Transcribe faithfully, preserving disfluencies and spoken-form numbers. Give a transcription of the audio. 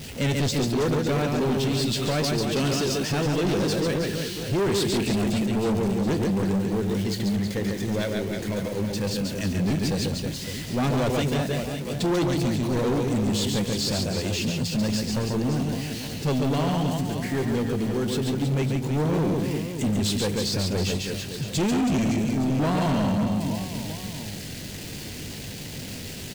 And if it's the word of God, the Lord Jesus Christ, well, John says, hallelujah, that's great. Here is speaking, I think, more of the written word than the word that he's communicated throughout what we call the Old Testament and the New Testament. Why do I think that? The way you can grow in respect to salvation is to make it part of the life. To long for the pure milk of the word so that you may grow in respect to salvation. Do you long